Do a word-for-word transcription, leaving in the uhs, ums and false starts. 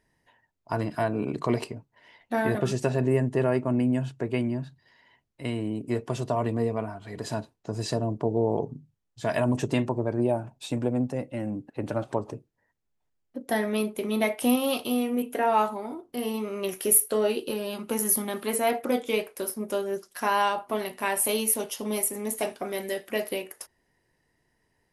al, al colegio. Y después Claro. estás el día entero ahí con niños pequeños y, y después otra hora y media para regresar. Entonces era un poco, o sea, era mucho tiempo que perdía simplemente en, en transporte. Totalmente. Mira que en mi trabajo en el que estoy, eh, pues es una empresa de proyectos, entonces cada, ponle cada seis, ocho meses me están cambiando de proyecto.